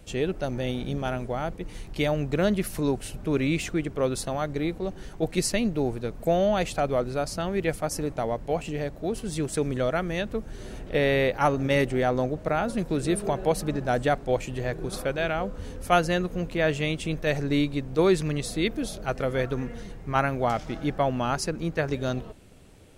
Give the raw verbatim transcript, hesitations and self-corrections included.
também em Maranguape, que é um grande fluxo turístico e de produção agrícola, o que sem dúvida com a estadualização iria facilitar o aporte de recursos e o seu melhoramento é, a médio e a longo prazo, inclusive com a possibilidade de aporte de recurso federal, fazendo com que a gente interligue dois municípios através do Maranguape e Palmácia, interligando